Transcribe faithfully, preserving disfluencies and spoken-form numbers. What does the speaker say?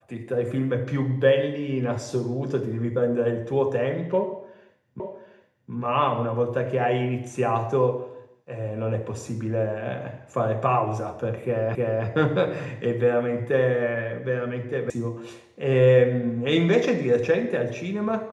Ti tra i film più belli in assoluto, ti devi prendere il tuo tempo, ma una volta che hai iniziato eh, non è possibile fare pausa, perché, perché è veramente, veramente bellissimo. E, e invece di recente al cinema?